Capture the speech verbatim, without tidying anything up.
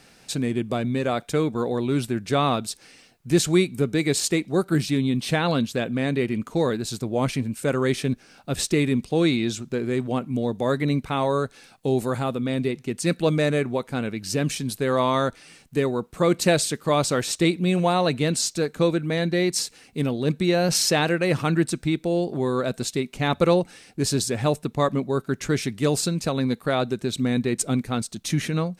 vaccinated by mid-October or lose their jobs. This week, the biggest state workers union challenged that mandate in court. This is the Washington Federation of State Employees. They want more bargaining power over how the mandate gets implemented, what kind of exemptions there are. There were protests across our state, meanwhile, against uh, COVID mandates. In Olympia, Saturday, hundreds of people were at the state capitol. This is the health department worker, Tricia Gilson, telling the crowd that this mandate's unconstitutional.